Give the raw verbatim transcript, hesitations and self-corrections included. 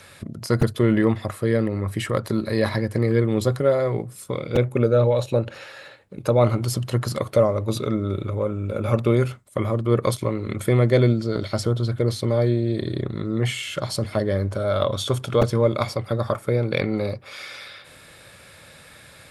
بتذاكر طول اليوم حرفيا ومفيش وقت لأي حاجة تانية غير المذاكرة. وغير كل ده هو أصلا طبعا هندسة بتركز أكتر على جزء اللي هو ال- الهاردوير. فالهاردوير أصلا في مجال ال- الحاسبات والذكاء الاصطناعي مش أحسن حاجة. يعني أنت السوفت دلوقتي هو الأحسن حاجة حرفيا، لأن